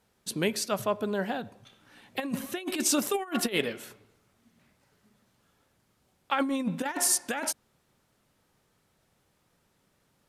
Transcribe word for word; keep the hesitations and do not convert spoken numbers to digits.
just make stuff up in their head and think it's authoritative. I mean, that's, that's